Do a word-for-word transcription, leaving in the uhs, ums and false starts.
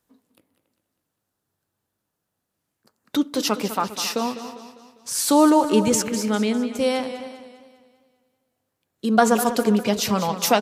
tutto ciò che faccio solo ed esclusivamente in base al fatto che mi piaccia o no, cioè